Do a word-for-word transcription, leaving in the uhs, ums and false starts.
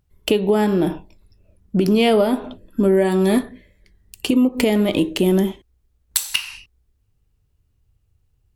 ki gwana, binyewa, muranga ki mukene i kine.